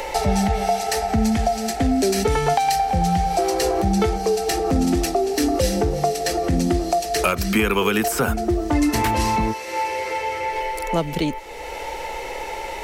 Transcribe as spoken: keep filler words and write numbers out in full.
От первого лица. Labrīt.